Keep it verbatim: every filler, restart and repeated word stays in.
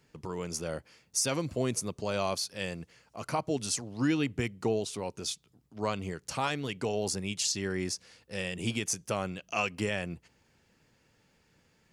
the Bruins there. Seven points in the playoffs and a couple just really big goals throughout this run here. Timely goals in each series, and he gets it done again.